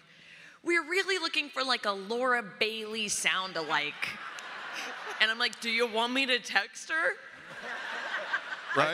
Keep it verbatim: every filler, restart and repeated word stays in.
we're really looking for like a Laura Bailey sound-alike. And I'm like, do you want me to text her?